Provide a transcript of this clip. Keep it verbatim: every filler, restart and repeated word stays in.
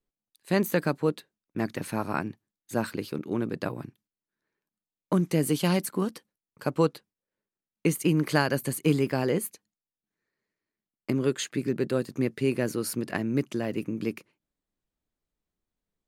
»Fenster kaputt«, merkt der Fahrer an, sachlich und ohne Bedauern. »Und der Sicherheitsgurt?« »Kaputt. Ist Ihnen klar, dass das illegal ist?« Im Rückspiegel bedeutet mir Pegasus mit einem mitleidigen Blick: